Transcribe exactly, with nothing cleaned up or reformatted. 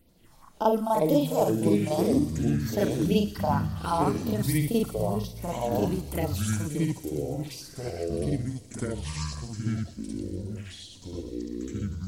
El mateix argument s'aplica a altres tipus d'activitats fructícoles.